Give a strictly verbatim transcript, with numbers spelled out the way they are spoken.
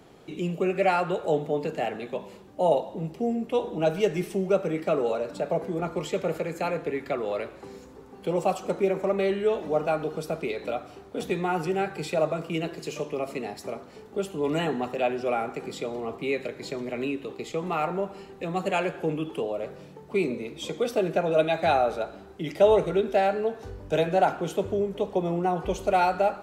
In quel grado ho un ponte termico, ho un punto, una via di fuga per il calore, cioè proprio una corsia preferenziale per il calore. Te lo faccio capire ancora meglio guardando questa pietra. Questo immagina che sia la banchina che c'è sotto la finestra. Questo non è un materiale isolante, che sia una pietra, che sia un granito, che sia un marmo, è un materiale conduttore. Quindi se questo è all'interno della mia casa, il calore che ho all'interno prenderà questo punto come un'autostrada